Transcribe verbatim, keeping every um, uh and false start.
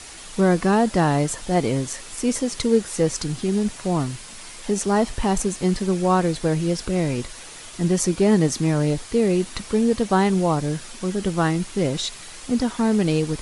Where a god dies, that is, ceases to exist in human form, his life passes into the waters where he is buried, and this again is merely a theory to bring the divine water, or the divine fish, into harmony with